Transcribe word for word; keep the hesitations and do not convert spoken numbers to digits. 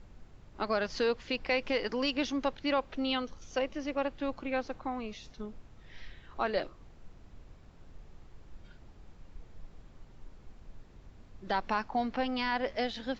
Agora sou eu que fiquei, que ligas-me para pedir opinião de receitas e agora estou eu curiosa com isto. Olha, dá para acompanhar as